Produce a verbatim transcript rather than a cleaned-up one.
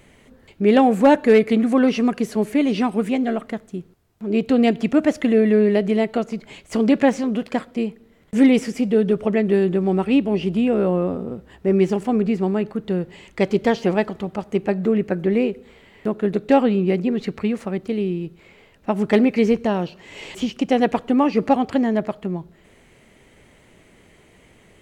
Mais là, on voit qu'avec les nouveaux logements qui sont faits, les gens reviennent dans leur quartier. On est étonné un petit peu parce que le, le, la délinquance, ils sont déplacés dans d'autres quartiers. Vu les soucis de, de problèmes de, de mon mari, bon, j'ai dit, euh, même mes enfants me disent, maman, écoute, euh, quatre étages, c'est vrai, quand on porte les packs d'eau, les packs de lait. Donc le docteur, il a dit, monsieur Priou, il faut arrêter les... Enfin, vous calmer avec les étages. Si je quitte un appartement, je ne veux pas rentrer dans un appartement.